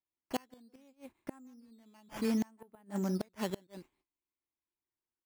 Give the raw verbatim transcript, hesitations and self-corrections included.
जागोन दे गामिनिनो मानसि नांगौबानो मोनबाय थागोन।